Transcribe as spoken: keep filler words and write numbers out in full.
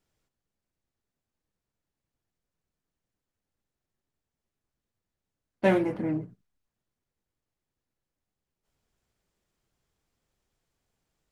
Termine, termine.